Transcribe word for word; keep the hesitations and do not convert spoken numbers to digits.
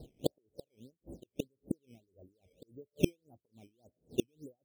Ellos quieren la legalidad, ellos quieren la formalidad, ellos le hacen